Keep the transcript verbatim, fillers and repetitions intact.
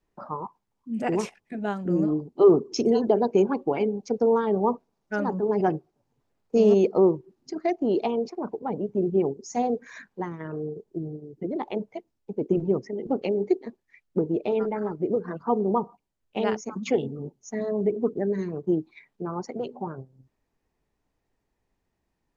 khó. Dạ, đúng không? Vâng, đúng rồi. Ừ, chị nghĩ đó là kế hoạch của em trong tương lai đúng không? Vâng. Chắc là tương lai gần. Thì ừ, trước hết thì em chắc là cũng phải đi tìm hiểu xem là um, thứ nhất là em thích, em phải tìm hiểu xem lĩnh vực em thích đã. Bởi vì em đang làm lĩnh vực hàng không đúng không? Em dạ. sẽ chuyển sang lĩnh vực ngân hàng thì nó sẽ bị khoảng